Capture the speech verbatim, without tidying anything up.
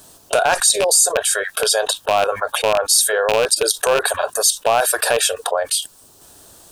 The axial symmetry presented by the Maclaurin spheroids is broken at this bifurcation point.